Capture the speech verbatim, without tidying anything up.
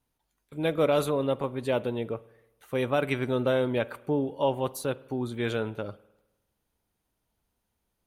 "Pewnego razu ona powiedziała do niego: „Twoje wargi wyglądają jak pół owoce, pół zwierzęta”."